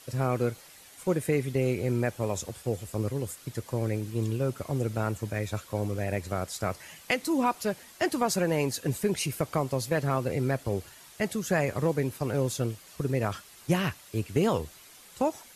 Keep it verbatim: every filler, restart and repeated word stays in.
Wethouder voor de V V D in Meppel als opvolger van de Rolf Pieter Koning, die een leuke andere baan voorbij zag komen bij Rijkswaterstaat. En toen hapte, en toen was er ineens een functie vakant als wethouder in Meppel. En toen zei Robin van Ulsen, goedemiddag, ja, ik wil. Toch?